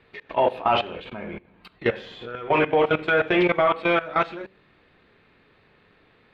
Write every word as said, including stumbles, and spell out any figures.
of Agilex maybe. Yes, uh, one important uh, thing about uh, Agilex